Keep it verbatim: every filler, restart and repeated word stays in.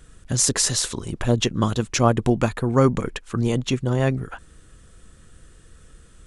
As successfully, Paget might have tried to pull back a rowboat from the edge of Niagara.